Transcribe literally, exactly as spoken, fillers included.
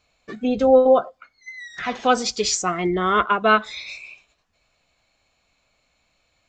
wie du halt vorsichtig sein, ne? Aber